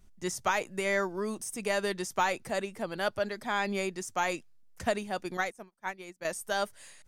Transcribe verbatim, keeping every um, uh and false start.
despite their roots together, despite Cudi coming up under Kanye, despite Cudi helping write some of Kanye's best stuff,